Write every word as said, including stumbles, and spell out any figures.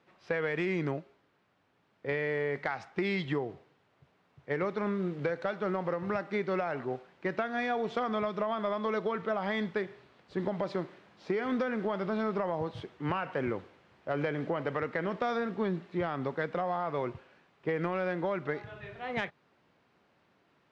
Severino, eh, Castillo, el otro, descarto el nombre, un blanquito largo, que están ahí abusando en la otra banda, dándole golpe a la gente sin compasión. Si es un delincuente, está haciendo trabajo, mátenlo al delincuente, pero el que no está delincuenciando, que es trabajador, que no le den golpe.